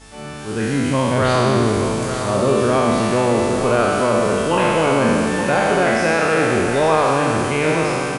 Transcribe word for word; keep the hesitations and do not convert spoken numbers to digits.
with a huge home crowd. Uh, those are obviously goals to put out in front of us. twenty point win. Back-to-back Saturdays with blowout wins in Kansas.